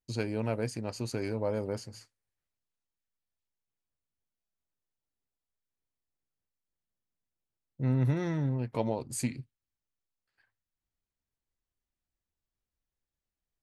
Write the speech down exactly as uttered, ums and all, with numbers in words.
Sucedió una vez y no ha sucedido varias veces. Ujú, como, sí,